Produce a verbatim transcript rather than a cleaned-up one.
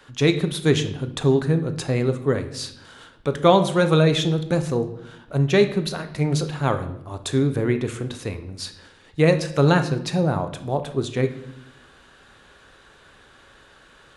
Jacob's vision had told him a tale of grace, but God's revelation at Bethel and Jacob's actings at Haran are two very different things. Yet the latter tell out what was Jacob.